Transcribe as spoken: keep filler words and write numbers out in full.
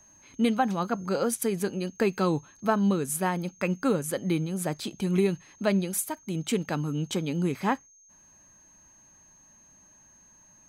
Nền văn hóa gặp gỡ xây dựng những cây cầu và mở ra những cánh cửa dẫn đến những giá trị thiêng liêng và những sắc tín truyền cảm hứng cho những người khác.